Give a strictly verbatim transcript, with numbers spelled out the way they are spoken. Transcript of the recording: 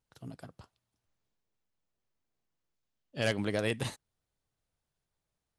Con una carpa. Era complicadita.